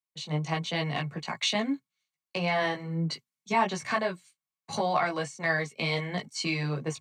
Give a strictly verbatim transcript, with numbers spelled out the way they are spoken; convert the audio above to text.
intention and protection. And yeah, just kind of pull our listeners in to this